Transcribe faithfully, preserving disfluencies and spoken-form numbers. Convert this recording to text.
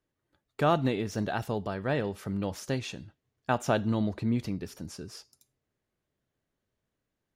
Gardner is and Athol by rail from North Station, outside normal commuting distances.